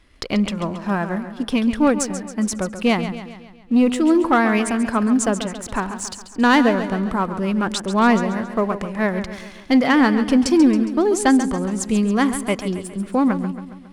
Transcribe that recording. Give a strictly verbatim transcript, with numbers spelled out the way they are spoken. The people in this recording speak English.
interval, however, he came towards her and spoke again. Mutual inquiries on common subjects passed, neither of them probably much the wiser for what they heard, and Anne continuing fully sensible of his being less at ease than formerly.